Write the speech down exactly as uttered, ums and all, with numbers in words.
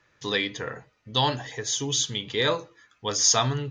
Later, Don Jesus Miguel was summoned